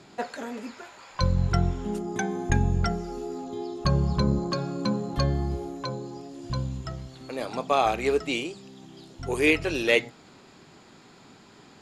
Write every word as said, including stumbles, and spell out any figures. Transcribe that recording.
ਚੱਕਰਾਂ ਦੀ අනේ අම්මා ආර්යවති ඔහෙට ලැජ්